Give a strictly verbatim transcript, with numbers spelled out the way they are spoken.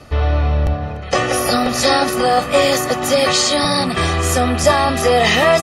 Sometimes love is addiction. Sometimes it hurts.